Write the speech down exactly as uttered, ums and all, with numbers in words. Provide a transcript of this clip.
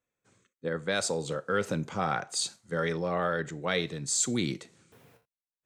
Their vessels are earthen pots, very large, white, and sweet.